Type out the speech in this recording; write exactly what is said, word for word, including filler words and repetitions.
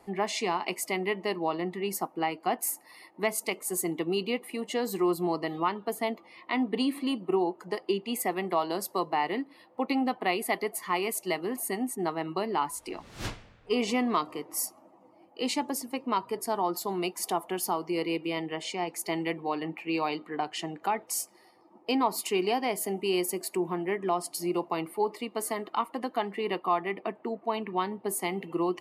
Russia extended their voluntary supply cuts. West Texas Intermediate futures rose more than one percent and briefly broke the eighty-seven dollars per barrel, putting the price at its highest level since November last year. Asian markets. Asia-Pacific markets are also mixed after Saudi Arabia and Russia extended voluntary oil production cuts. In Australia, the S and P A S X two hundred lost zero point four three percent after the country recorded a two point one percent growth